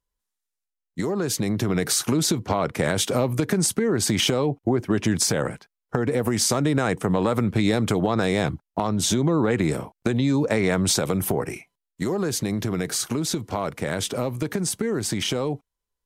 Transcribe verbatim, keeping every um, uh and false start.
You're listening to an exclusive podcast of The Conspiracy Show with Richard Syrett. Heard every Sunday night from eleven p.m. to one a.m. on Zoomer Radio, the new A M seven forty. You're listening to an exclusive podcast of The Conspiracy Show